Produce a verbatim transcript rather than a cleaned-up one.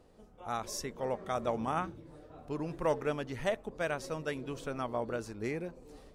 a ser colocada ao mar por um programa de recuperação da indústria naval brasileira